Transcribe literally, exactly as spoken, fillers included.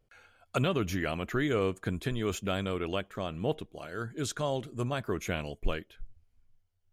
Another geometry of continuous dynode electron multiplier is called the microchannel plate.